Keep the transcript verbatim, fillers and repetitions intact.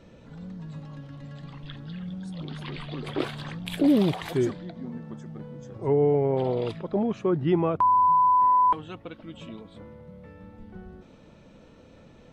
Ух ти! О, тому що Діма вже переключилося.